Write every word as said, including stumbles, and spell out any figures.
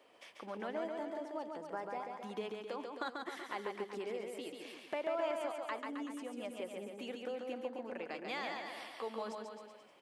Como no le dé tantas vueltas, vaya directo a lo que quiere decir. Pero eso al inicio me hacía sentir todo el tiempo como regañada, como